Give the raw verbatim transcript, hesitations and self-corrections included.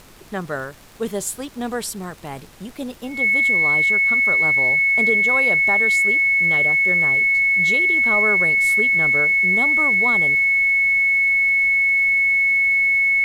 Number. With a Sleep Number smart bed, you can individualize your comfort level and enjoy a better sleep night after night. J D Power ranks Sleep Number number one in